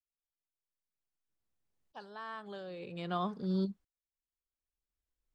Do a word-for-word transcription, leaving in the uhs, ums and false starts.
ชั้นล่างเลยอย่างเงี้ยเนาะอืม